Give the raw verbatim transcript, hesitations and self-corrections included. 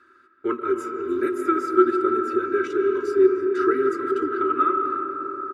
Und als letztes würde ich dann jetzt hier an der Stelle noch sehen Trails of Tucana.